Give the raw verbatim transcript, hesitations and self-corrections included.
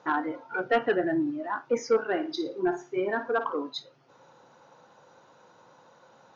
protetta da lamiera e sorregge una sfera con la croce.